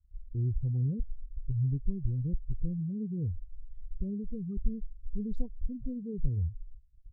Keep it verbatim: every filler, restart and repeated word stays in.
এই সময়ত তেওঁলোকৰ বেগত টিকট মাৰিব। তেওঁলোকে হয়তো পুলিচক ফোন কৰিবও পাৰে।